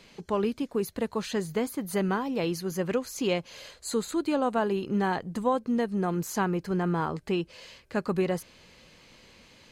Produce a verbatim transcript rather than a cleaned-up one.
Politiku iz preko šezdeset zemalja izuzev Rusije su sudjelovali na dvodnevnom samitu na Malti kako bi ras...